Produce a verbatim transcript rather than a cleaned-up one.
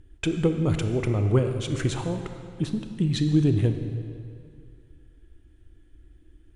It don't matter what a man wears if his heart isn't easy within him.